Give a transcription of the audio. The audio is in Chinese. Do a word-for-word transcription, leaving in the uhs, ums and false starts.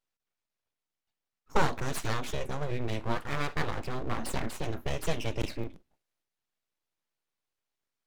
霍格桥是一个位于美国阿拉巴马州马歇尔县的非建制地区。